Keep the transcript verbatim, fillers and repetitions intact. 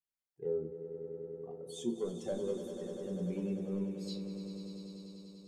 They're uh, super attentive in the meeting rooms.